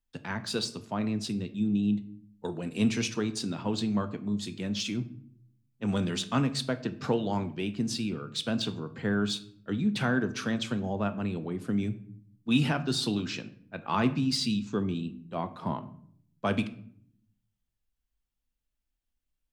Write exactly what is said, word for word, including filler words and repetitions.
to access the financing that you need, or when interest rates in the housing market moves against you? And when there's unexpected prolonged vacancy or expensive repairs, are you tired of transferring all that money away from you? We have the solution at I B C for me dot com. By be